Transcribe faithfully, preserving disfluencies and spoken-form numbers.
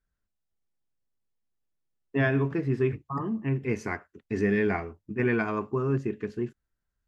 De algo que sí soy fan, eh, exacto, es del helado. Del helado puedo decir que soy fan.